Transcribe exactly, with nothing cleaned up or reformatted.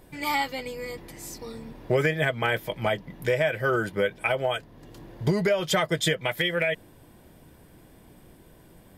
Didn't have any at this one. Well, they didn't have my my. They had hers, but I want Bluebell chocolate chip, my favorite item.